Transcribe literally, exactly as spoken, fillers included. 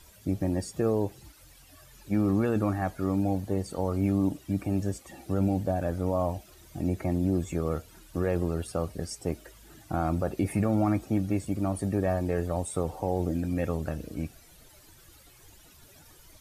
you can still, you really don't have to remove this, or you you can just remove that as well, and you can use your regular selfie stick. Uh, but if you don't want to keep this, you can also do that, and there's also a hole in the middle that you